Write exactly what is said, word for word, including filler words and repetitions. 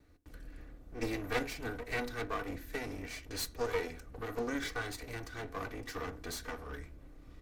The invention of antibody phage display revolutionized antibody drug discovery.